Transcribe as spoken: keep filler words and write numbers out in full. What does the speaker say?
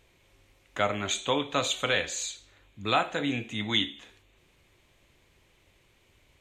Carnestoltes Fresc, blat a vint-i-vuit.